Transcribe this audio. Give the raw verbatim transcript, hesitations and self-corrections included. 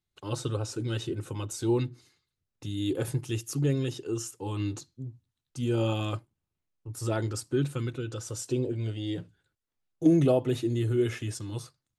Außer du hast irgendwelche Informationen, die öffentlich zugänglich ist und dir sozusagen das Bild vermittelt, dass das Ding irgendwie unglaublich in die Höhe schießen muss.